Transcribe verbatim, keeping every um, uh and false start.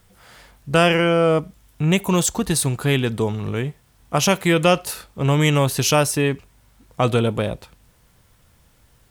Dar necunoscute sunt căile Domnului, așa că i-a dat în o mie nouă sute șase al doilea băiat.